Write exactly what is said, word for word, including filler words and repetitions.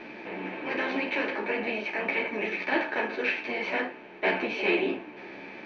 Вы должны четко предвидеть конкретный результат к концу шестьдесят пятой серии.